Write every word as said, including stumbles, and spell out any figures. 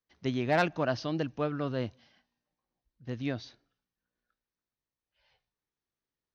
de llegar al corazón del pueblo de, de Dios.